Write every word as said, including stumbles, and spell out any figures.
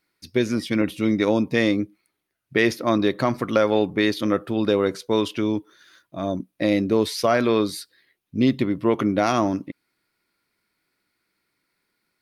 business units doing their own thing based on their comfort level, based on the tool they were exposed to. Um, and those silos need to be broken down